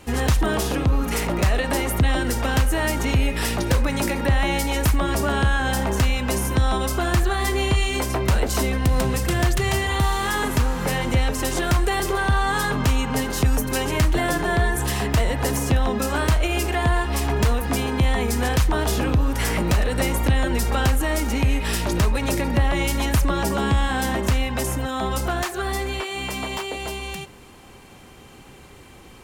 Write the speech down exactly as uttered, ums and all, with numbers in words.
Наш маршрут города и страны позади, чтобы никогда я не смогла тебе снова позвонить. Почему мы каждый раз, уходя, все жжем дотла? Видно, чувства не для нас, это все была игра. Вновь меняем наш маршрут, города и страны позади, чтобы никогда я не смогла тебе снова позвонить.